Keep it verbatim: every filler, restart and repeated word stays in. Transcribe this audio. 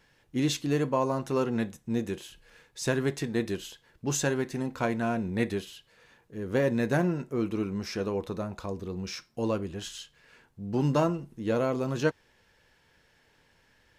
İlişkileri, bağlantıları ne, nedir? Serveti nedir? Bu servetinin kaynağı nedir? E, ve neden öldürülmüş ya da ortadan kaldırılmış olabilir? Bundan yararlanacak